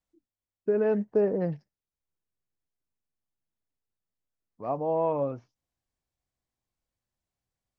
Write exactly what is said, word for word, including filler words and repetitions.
Excelente. Vamos.